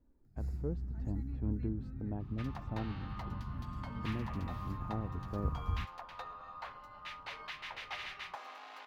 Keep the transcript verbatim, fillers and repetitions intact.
At the first attempt to induce the magnetic sonancy, the measurement entirely failed.